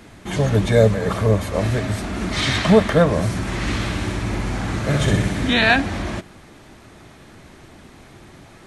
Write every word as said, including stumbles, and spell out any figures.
Trying to jam it across. I think it's, she's quite clever, isn't she? Yeah.